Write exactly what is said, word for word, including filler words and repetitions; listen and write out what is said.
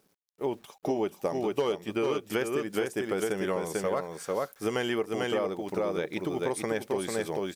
от клубовете там, да дойдат и да дадат двеста или двеста и петдесет милиона за Салах. За мен Ливърпул трябва да го продаде. И тук въпросът не е в този сезон.